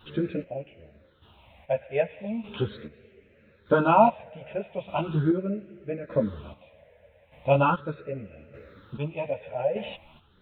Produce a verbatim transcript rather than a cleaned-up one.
bestimmten Ort hören. Als ersten Christen. Danach, die Christus angehören, wenn er kommen wird. Danach das Ende. Wenn er das Reich